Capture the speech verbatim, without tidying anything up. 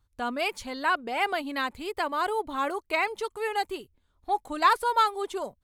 તમે છેલ્લા બે મહિનાથી તમારું ભાડું કેમ ચૂકવ્યું નથી? હું ખુલાસો માંગુ છું.